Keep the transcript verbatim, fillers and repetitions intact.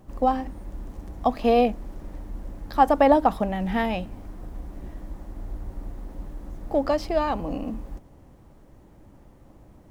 ว่าโอเคเขาจะไปเลิกกับคนนั้นให้กูก็เชื่อมึง